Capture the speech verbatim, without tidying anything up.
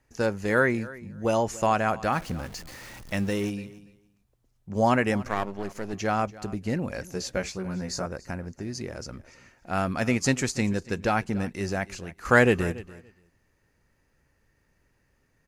a very well thought out document, and they wanted him probably for the job to begin with, especially when they saw that kind of enthusiasm. Um, I think it's interesting that the document is actually credited